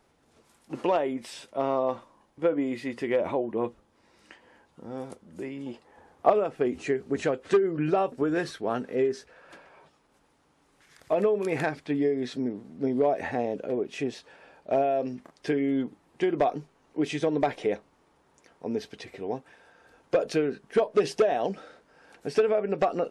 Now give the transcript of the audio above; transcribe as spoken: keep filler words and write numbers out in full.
the blades are very easy to get hold of. Uh, the other feature which I do love with this one is I normally have to use my right hand, which is um, to do the button, which is on the back here on this particular one, but to drop this down, instead of having the button at